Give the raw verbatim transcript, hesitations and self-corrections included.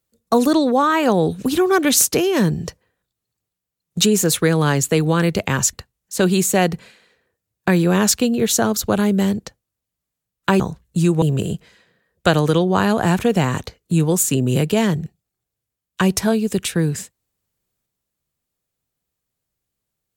a little while. We don't understand." Jesus realized they wanted to ask, so he said, "Are you asking yourselves what I meant? I will, you will see me, but a little while after that, you will see me again. I tell you the truth.